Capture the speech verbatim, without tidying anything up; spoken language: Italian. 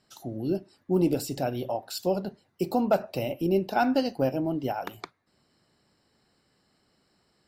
School, Università di Oxford, e combatté in entrambe le guerre mondiali.